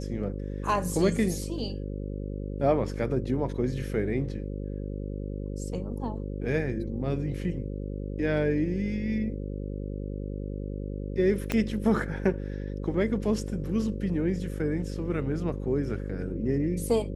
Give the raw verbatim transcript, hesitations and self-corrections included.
assim, vai. Às Como vezes é que... sim. Ah, mas cada dia uma coisa diferente. Sei lá. É, mas enfim. E aí... E aí eu fiquei tipo, cara, como é que eu posso ter duas opiniões diferentes sobre a mesma coisa, cara? E aí... Cê...